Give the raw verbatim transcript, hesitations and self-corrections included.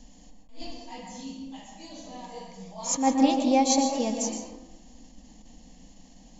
смотреть я ж отец.